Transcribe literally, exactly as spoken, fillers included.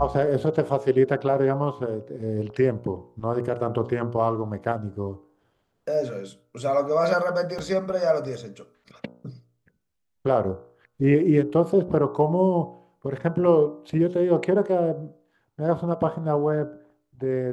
O sea, eso te facilita, claro, digamos, eh, el tiempo, no dedicar tanto tiempo a algo mecánico. Eso es. O sea, lo que vas a repetir siempre ya lo tienes hecho. Claro. Y, y entonces, pero ¿cómo, por ejemplo, si yo te digo, quiero que me hagas una página web de,